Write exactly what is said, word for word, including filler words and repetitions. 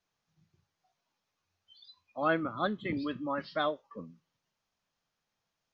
I'm hunting with my falcon.